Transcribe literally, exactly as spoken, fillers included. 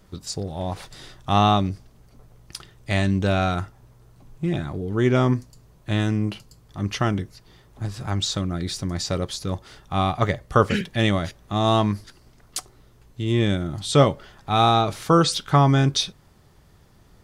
It's a little off. Um, and uh, yeah, we'll read them. And I'm trying to. I'm so not used to my setup still. Uh, okay, perfect. Anyway, um, yeah. So uh, first comment.